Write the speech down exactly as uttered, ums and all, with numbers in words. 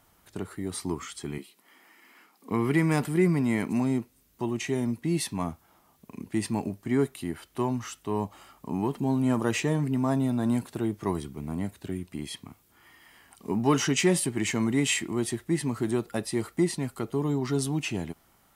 некоторых ее слушателей. Время от времени мы получаем письма, письма-упреки в том, что вот, мол, не обращаем внимания на некоторые просьбы, на некоторые письма. Большей частью, причем речь в этих письмах идет о тех песнях, которые уже звучали.